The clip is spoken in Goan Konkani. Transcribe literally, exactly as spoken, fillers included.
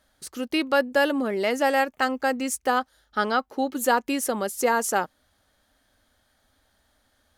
संस्कृती बद्दल म्हणलें जाल्यार तांकां दिसता हांगा खूब जाती समस्या आसा.